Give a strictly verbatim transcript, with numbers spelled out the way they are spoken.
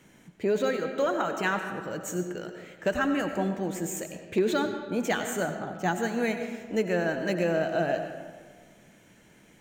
比如说有多少家符合资格，可他没有公布是谁。比如说你假设哈，假设因为那个那个呃